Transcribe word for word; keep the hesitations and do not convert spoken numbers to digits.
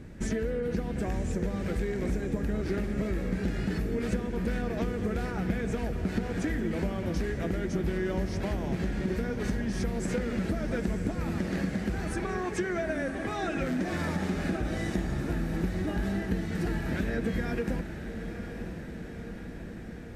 Monsieur, j'entends souvent me dire c'est toi que je veux. Tous les hommes vont perdre un peu la maison quand il va marcher avec ce déhanchement. Peut-être je suis chanceux, peut-être pas. Merci mon Dieu, elle est folle de moi. Elle est au cas de ton...